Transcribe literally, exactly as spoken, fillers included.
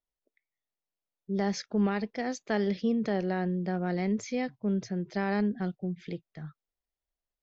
Les comarques del hinterland de València concentraren el conflicte.